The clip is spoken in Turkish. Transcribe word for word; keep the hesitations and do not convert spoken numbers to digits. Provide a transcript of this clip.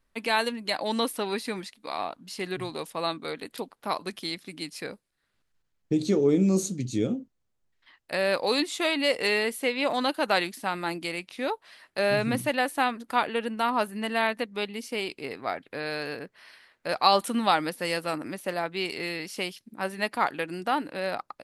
Geldim gel- ona savaşıyormuş gibi, aa, bir şeyler oluyor falan böyle. Çok tatlı, keyifli geçiyor. Peki oyun nasıl bitiyor? Ee, oyun şöyle, e, seviye ona kadar yükselmen gerekiyor. Ee, mesela sen kartlarından hazinelerde böyle şey e, var. E, e, altın var mesela yazan. Mesela bir e, şey hazine kartlarından e,